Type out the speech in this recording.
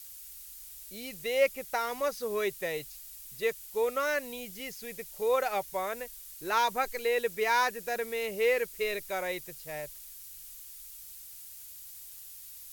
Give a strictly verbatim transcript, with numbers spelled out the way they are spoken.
ई देखि तामस होइत अछि जे कोना निजी सूदिखोर अपन लाभक लेल ब्याज दरमे हेरफेर करैत छथि।